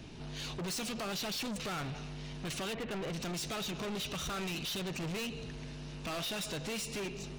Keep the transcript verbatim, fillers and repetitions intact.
ובסוף הפרשה שוב פעם מפרט את המספר של כל משפחה משבט לוי, פרשה סטטיסטית,